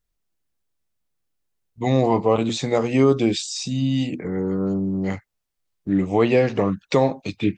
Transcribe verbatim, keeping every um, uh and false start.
Bon, on va parler du scénario de si euh, le voyage dans le temps était